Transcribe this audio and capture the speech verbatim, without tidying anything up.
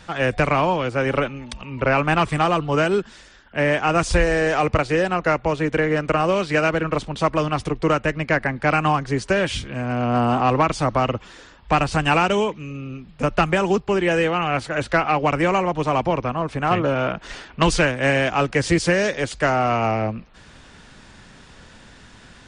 Eh, té raó, és a dir, re, realment al final el model eh, ha de ser el president el que posi i tregui entrenadors i ha d'haver un responsable d'una estructura tècnica que encara no existeix eh, al Barça per, per assenyalar-ho. També algú et podria dir, bueno, és, és que a Guardiola el va posar a la porta, no? Al final, sí. eh, no ho sé, eh, el que sí sé és que